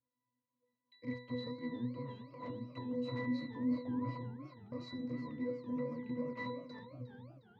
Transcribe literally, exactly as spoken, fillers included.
Estos atributos, junto con su físico musculoso, hacen de Goliath una máquina perfecta.